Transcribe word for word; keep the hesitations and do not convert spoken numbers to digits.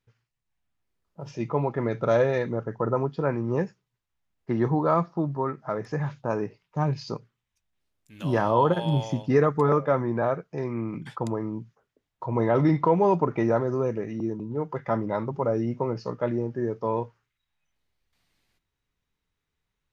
Así como que me trae, me recuerda mucho a la niñez, que yo jugaba fútbol a veces hasta descalzo y ahora ni No. siquiera puedo caminar en, como en, como en algo incómodo porque ya me duele. Y de niño, pues caminando por ahí con el sol caliente y de todo.